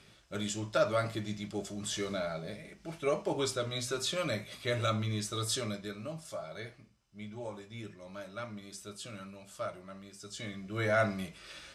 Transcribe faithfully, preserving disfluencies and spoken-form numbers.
risultato anche di tipo funzionale. E purtroppo questa amministrazione, che è l'amministrazione del non fare, mi duole dirlo, ma è l'amministrazione del non fare, un'amministrazione in due anni